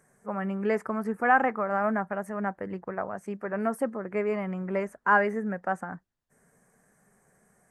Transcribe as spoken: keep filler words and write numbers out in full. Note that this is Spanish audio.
como en inglés, como si fuera a recordar una frase de una película o así, pero no sé por qué viene en inglés, a veces me pasa.